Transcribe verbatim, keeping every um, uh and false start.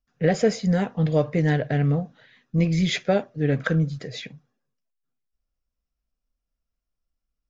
L'assassinat en droit pénal allemand n'exige pas de la préméditation.